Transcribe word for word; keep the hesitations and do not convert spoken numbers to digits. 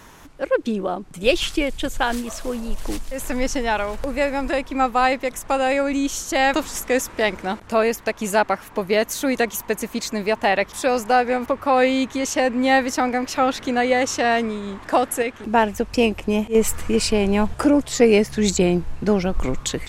Robiłam dwieście czasami słoików. Jestem jesieniarą. Uwielbiam to, jaki ma vibe, jak spadają liście. To wszystko jest piękne. To jest taki zapach w powietrzu i taki specyficzny wiaterek. Przyozdabiam pokoik jesiennie, wyciągam książki na jesień i kocyk. Bardzo pięknie jest jesienią. Krótszy jest już dzień, dużo krótszych.